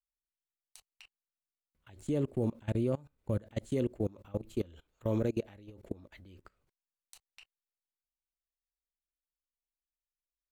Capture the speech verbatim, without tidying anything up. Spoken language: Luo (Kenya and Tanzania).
Achiel kuom ariyo kod achiel kuom auchiel romre gi ariyo kuom adek.